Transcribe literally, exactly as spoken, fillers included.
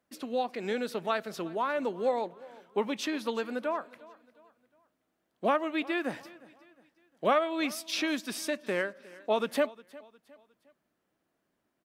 to walk in newness of life. And so why in the world would we choose to live in the dark? Why would we do that? Why would we choose to sit there while the temple